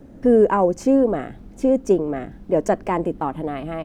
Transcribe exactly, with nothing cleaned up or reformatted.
คือเอาชื่อมาชื่อจริงมาเดี๋ยวจัดการติดต่อทนายให้